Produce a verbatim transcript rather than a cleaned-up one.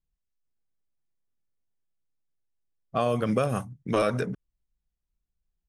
اه، جنبها بعد.